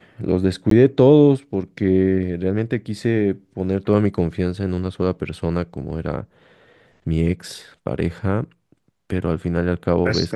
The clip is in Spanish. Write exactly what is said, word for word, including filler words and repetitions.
Los descuidé todos porque realmente quise poner toda mi confianza en una sola persona como era mi ex pareja, pero al final y al cabo ves